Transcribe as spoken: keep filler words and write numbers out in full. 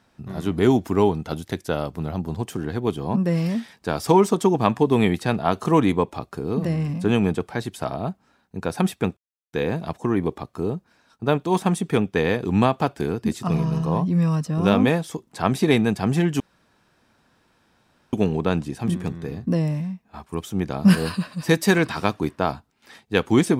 아주 매우 부러운 다주택자분을 한번 호출을 해보죠. 네. 자, 서울 서초구 반포동에 위치한 아크로 리버파크 네. 전용 면적 팔십사, 그러니까 삼십 평대 아크로 리버파크. 그다음에 또 삼십 평대 음마 아파트 대치동에 아, 있는 거. 유명하죠. 그다음에 소, 잠실에 있는 잠실주공 오 단지 삼십 평대. 음, 네. 아, 부럽습니다. 네. 세 채를 다 갖고 있다. 자, 보유세